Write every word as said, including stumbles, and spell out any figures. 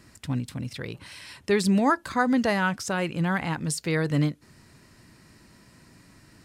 twenty twenty-three. There's more carbon dioxide in our atmosphere than in